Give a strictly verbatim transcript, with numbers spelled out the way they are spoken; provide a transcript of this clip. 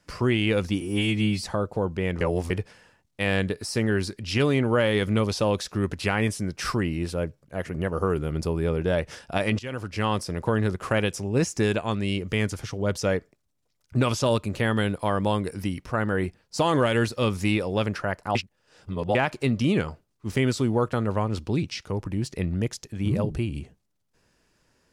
Pre of the eighties hardcore band Velvet, and singers Jillian Ray of Novoselic's group Giants in the Trees. I actually never heard of them until the other day. Uh, and Jennifer Johnson, according to the credits listed on the band's official website. Novoselic and Cameron are among the primary songwriters of the eleven-track album. Jack Endino, who famously worked on Nirvana's Bleach, co-produced and mixed the Ooh. L P.